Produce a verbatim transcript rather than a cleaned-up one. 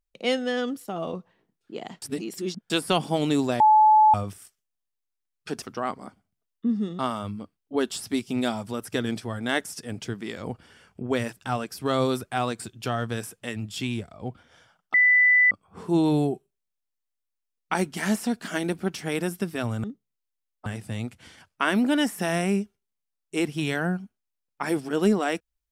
in them. So yeah, these just a whole new layer of potential drama. Mm-hmm. Um, which speaking of, let's get into our next interview with Alex Rose, Alex Jarvis, and Gio, who I guess are kind of portrayed as the villain. I think I'm gonna say it here. I really like